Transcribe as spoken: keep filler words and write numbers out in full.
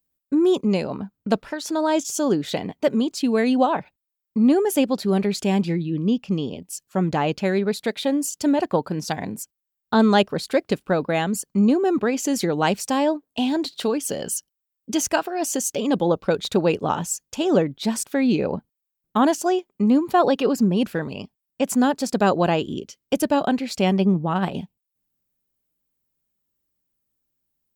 Meet Noom, the personalized solution that meets you where you are. Noom is able to understand your unique needs, from dietary restrictions to medical concerns. Unlike restrictive programs, Noom embraces your lifestyle and choices. Discover a sustainable approach to weight loss, tailored just for you. Honestly, Noom felt like it was made for me. It's not just about what I eat, it's about understanding why.